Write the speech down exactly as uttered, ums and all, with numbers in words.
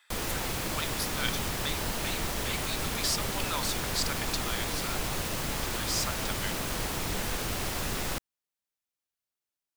Wait, was third? Maybe, maybe, maybe there'll be someone else who can step into those, uh, those sector moves.